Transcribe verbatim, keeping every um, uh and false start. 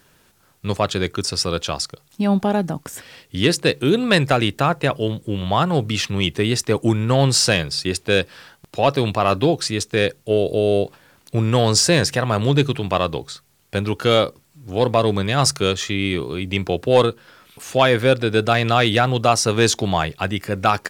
nu face decât să sărăcească. E un paradox. Este în mentalitatea umană obișnuită, este un nonsens, este poate un paradox, este o, o, un nonsens, chiar mai mult decât un paradox. Pentru că vorba românească și din popor, foaie verde de dai n-ai, ea nu da să vezi cum ai. Adică dacă